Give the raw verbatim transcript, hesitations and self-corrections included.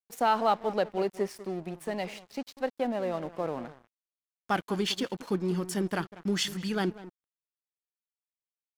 dosáhla podle policistů více než tři čtvrtě milionu korun. Parkoviště obchodního centra. Muž v bílém